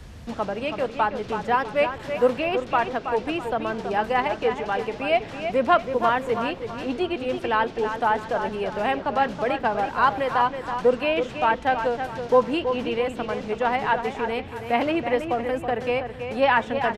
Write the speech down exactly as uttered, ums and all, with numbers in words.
खबर ये कि उत्पाद नीति जांच में दुर्गेश पाठक को भी समन दिया गया है। केजरीवाल के पीए विभव कुमार से भी ईडी की टीम फिलहाल पूछताछ कर रही है। तो अहम खबर, बड़ी खबर, आप नेता दुर्गेश पाठक को भी ईडी ने समन भेजा है। आतिशी ने पहले ही प्रेस कॉन्फ्रेंस करके ये आशंका